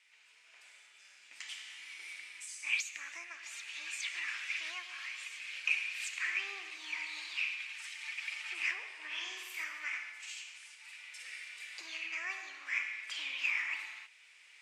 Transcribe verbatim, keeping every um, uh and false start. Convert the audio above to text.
There's not enough space for all three of us. It's fine, Yui. Don't worry so much. You know you want to, really.